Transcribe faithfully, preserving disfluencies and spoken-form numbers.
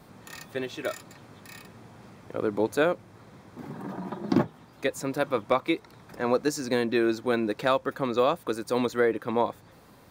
finish it up. Other bolts out. Get some type of bucket, and what this is going to do is when the caliper comes off, because it's almost ready to come off,